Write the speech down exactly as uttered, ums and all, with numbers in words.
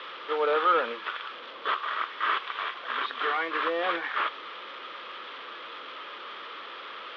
or whatever, and I just grind it in.